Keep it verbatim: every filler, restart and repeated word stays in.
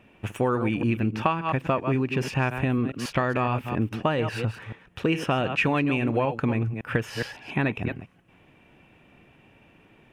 Before we even talk, I thought we would just have him start off and play. So please uh, join me in welcoming Chris Hannigan.